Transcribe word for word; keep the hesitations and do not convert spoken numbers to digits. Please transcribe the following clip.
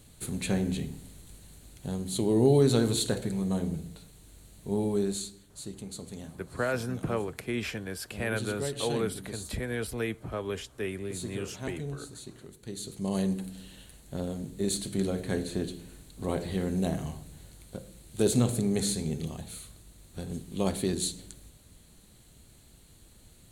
from changing. Um, so we're always overstepping the moment, always seeking something out. The present publication is Canada's oldest continuously published daily newspaper. The secret of peace of mind um, is to be located right here and now. Uh, there's nothing missing in life. Um, life is